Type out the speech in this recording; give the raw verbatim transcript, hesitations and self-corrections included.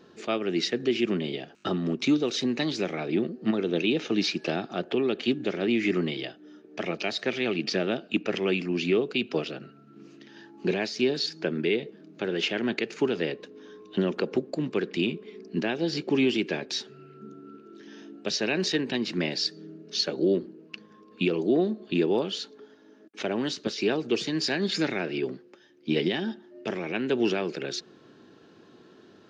Fabra disset de Gironella. Amb motiu dels cent anys de ràdio, m'agradaria felicitar a tot l'equip de Ràdio Gironella per la tasca realitzada i per la il·lusió que hi posen. Gràcies, també, per deixar-me aquest foradet, en el que puc compartir dades i curiositats. Passaran cent anys més, segur, i algú, llavors, farà un especial dos-cents anys de ràdio, i allà parlaran de vosaltres.